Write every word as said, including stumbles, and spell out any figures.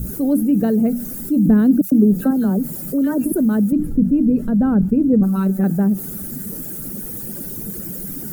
ਅਫਸੋਸ ਦੀ ਗੱਲ ਹੈ ਕਿ ਬੈਂਕ ਲੋਕਾਂ ਨਾਲ ਉਹਨਾਂ ਦੀ ਸਮਾਜਿਕ ਸਥਿਤੀ ਦੇ ਆਧਾਰ ਤੇ ਵਿਵਹਾਰ ਕਰਦਾ ਹੈ।